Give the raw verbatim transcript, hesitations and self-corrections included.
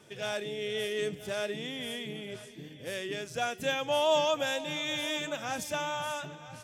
غریب ترین ای ذات مومنین حسن